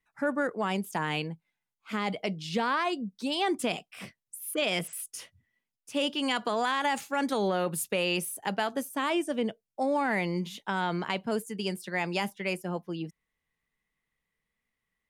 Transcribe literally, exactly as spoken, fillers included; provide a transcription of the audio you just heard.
Herbert Weinstein had a gigantic cyst taking up a lot of frontal lobe space about the size of an orange. Um, I posted the Instagram yesterday, so hopefully you've